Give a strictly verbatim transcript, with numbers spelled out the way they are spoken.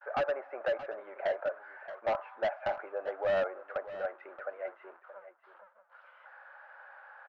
I've only seen data in the U K, but much less happy than they were in twenty nineteen, twenty eighteen.